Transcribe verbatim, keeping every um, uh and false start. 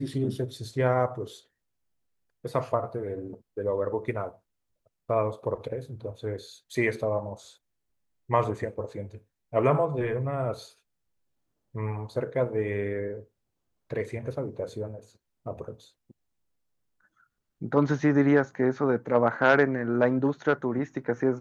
Y si sepsis ya, pues, esa parte del, del overbooking a cada dos por tres, entonces sí estábamos más del cien por ciento. Hablamos de unas mm, cerca de trescientas habitaciones aprox. Entonces sí dirías que eso de trabajar en el- la industria turística sí es